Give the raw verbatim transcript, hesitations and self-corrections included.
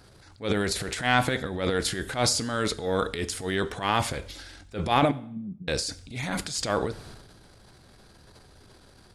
whether it's for traffic or whether it's for your customers or it's for your profit. The bottom line is you have to start with